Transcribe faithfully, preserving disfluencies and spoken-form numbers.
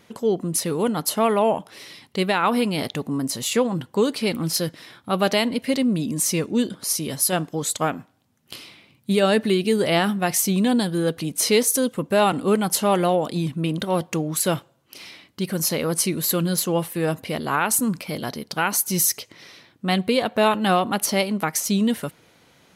Gruppen til under tolv år. Det vil afhænge af dokumentation, godkendelse og hvordan epidemien ser ud, siger Søren Brostrøm. I øjeblikket er vaccinerne ved at blive testet på børn under tolv år i mindre doser. De konservative sundhedsordfører Per Larsen kalder det drastisk. Man beder børnene om at tage en vaccine for